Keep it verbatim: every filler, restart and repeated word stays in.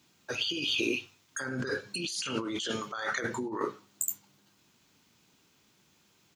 the Hehe, and the eastern region by a guru.